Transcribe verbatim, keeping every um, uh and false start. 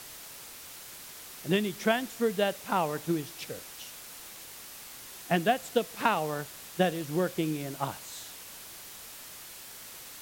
And then he transferred that power to his church. And that's the power that is working in us.